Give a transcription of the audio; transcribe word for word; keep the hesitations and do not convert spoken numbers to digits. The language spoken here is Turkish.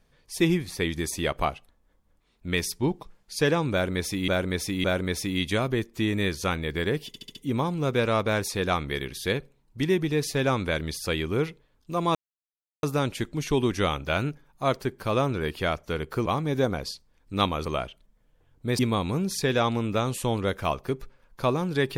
sehiv secdesi yapar. Mesbuk, selam vermesi vermesi vermesi icap ettiğini zannederek imamla beraber selam verirse, bile bile selam vermiş sayılır, namazdan çıkmış olacağından artık kalan rekâtları kılam edemez. Namazlar. Mes imamın selamından sonra kalkıp kalan rekat